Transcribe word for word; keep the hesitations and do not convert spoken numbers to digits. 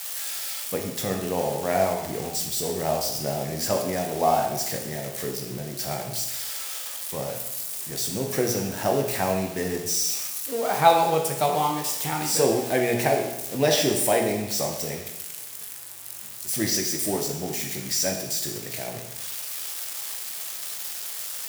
But he turned it all around. He owns some sober houses now, and he's helped me out a lot, and he's kept me out of prison many times. But, yeah, so no prison, hella county bids. How, what's like the longest county bid? So, I mean, unless you're fighting something, three sixty-four is the most you can be sentenced to in the county.